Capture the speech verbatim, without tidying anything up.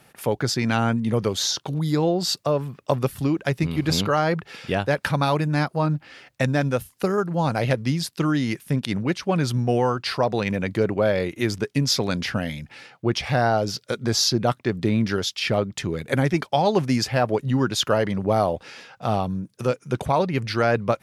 focusing on, you know, those squeals of, of the flute, I think mm-hmm. you described, yeah. that come out in that one. And then the third one, I had these three thinking, which one is more troubling in a good way, is the Insulin Train, which has this seductive, dangerous chug to it. And I think all of these have what you were describing well, um, the, the quality of dread, but